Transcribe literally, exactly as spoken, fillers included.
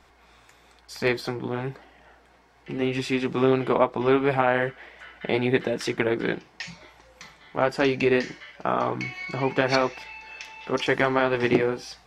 Save some balloon. And then you just use your balloon, go up a little bit higher, and you hit that secret exit. Well, that's how you get it. Um, I hope that helped. Go check out my other videos.